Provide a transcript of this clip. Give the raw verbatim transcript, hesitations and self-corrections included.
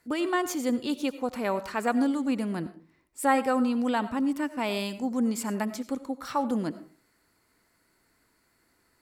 बै मानसिजों एखे खथायाव थाजाबनो लुबैदोंमोन, जाय गावनि मुलाम्फानि थाखाय गुबुननि सानदांथिफोरखौ खावदोंमोन।